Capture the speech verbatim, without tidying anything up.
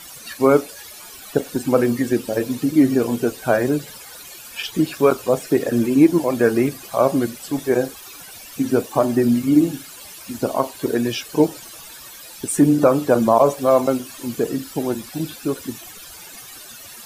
Stichwort, ich habe das mal in diese beiden Dinge hier unterteilt. Stichwort, was wir erleben und erlebt haben im Zuge dieser Pandemie, dieser aktuelle Spruch. Es sind dank der Maßnahmen und der Impfungen gut durch die